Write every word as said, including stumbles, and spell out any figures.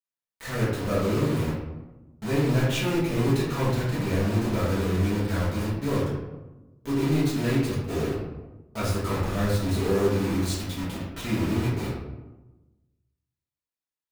Coyote Babylonian. They naturally came into contact again with the Babylonian account of the god, but in its native form, as the comparisons already instituted clearly.